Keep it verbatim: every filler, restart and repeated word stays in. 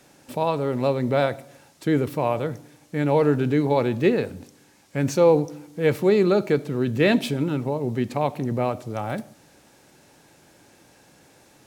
Father and loving back to the Father in order to do what he did. And so if we look at the redemption and what we'll be talking about tonight,